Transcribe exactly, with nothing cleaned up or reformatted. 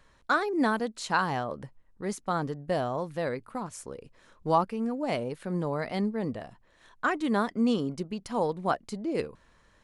"I'm not a child," responded Belle very crossly, walking away from Nora and Brenda. "I do not need to be told what to do."